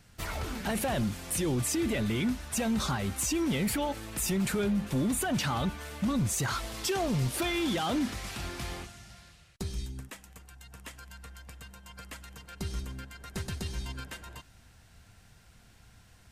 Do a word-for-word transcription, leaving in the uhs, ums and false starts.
F M 九七点零，江海青年说，青春不散场，梦想正飞扬。